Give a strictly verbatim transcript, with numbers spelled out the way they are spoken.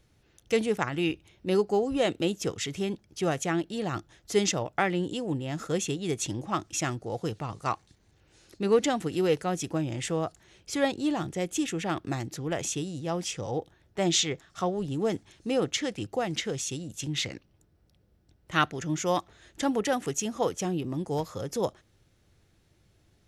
根据法律，美国国务院每九十天就要将伊朗遵守二零一五年核协议的情况向国会报告。美国政府一位高级官员说，虽然伊朗在技术上满足了协议要求，但是毫无疑问没有彻底贯彻协议精神。他补充说，川普政府今后将与盟国合作，